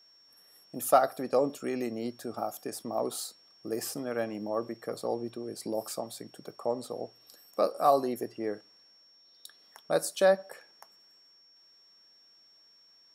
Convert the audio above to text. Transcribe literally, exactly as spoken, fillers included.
In fact, we don't really need to have this mouse listener anymore because all we do is log something to the console, but I'll leave it here. Let's check.